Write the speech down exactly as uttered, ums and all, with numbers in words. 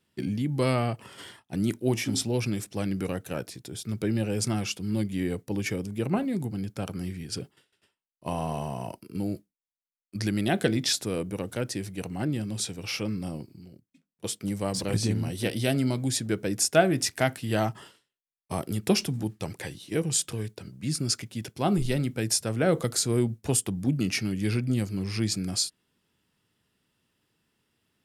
либо они очень сложные в плане бюрократии. То есть, например, я знаю, что многие получают в Германию гуманитарные визы. А, ну, для меня количество бюрократии в Германии, оно совершенно ну, просто невообразимое. Я, я не могу себе представить, как я а, не то, что буду там карьеру строить, там бизнес, какие-то планы, я не представляю, как свою просто будничную, ежедневную жизнь нас